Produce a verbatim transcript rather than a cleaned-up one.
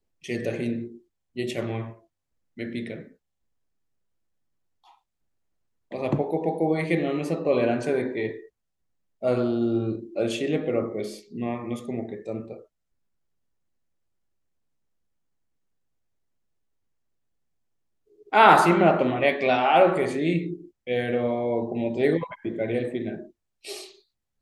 Che, Tajín, y chamoy, me pica. O sea, poco a poco voy generando esa tolerancia de que al, al chile, pero pues no, no es como que tanta. Ah, sí me la tomaría, claro que sí, pero como te digo, me picaría al final.